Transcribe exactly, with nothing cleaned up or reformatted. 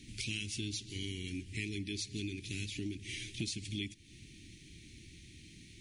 classes on handling discipline in the classroom, and specifically